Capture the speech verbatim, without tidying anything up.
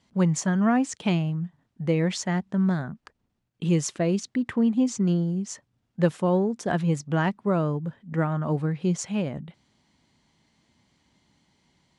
When sunrise came, there sat the monk, his face between his knees, the folds of his black robe drawn over his head.